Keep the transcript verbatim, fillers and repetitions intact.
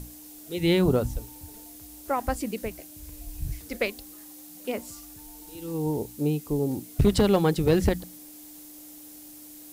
మీది ఏ ఊరు అసలు? ప్రాపర్ సిద్దిపేట. సిద్దిపేట. ఎస్. మీరు మీకు ఫ్యూచర్లో మంచి వెల్ సెట్